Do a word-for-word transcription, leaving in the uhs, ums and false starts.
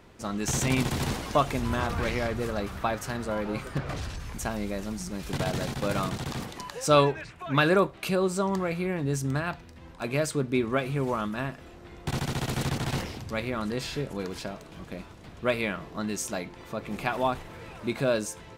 on this same fucking map right here. I did it like five times already. I'm telling you guys, I'm just going through bad luck. But um, so my little kill zone right here in this map, I guess would be right here where I'm at. Right here on this shit. Wait, watch out. Okay, right here on this like fucking catwalk, because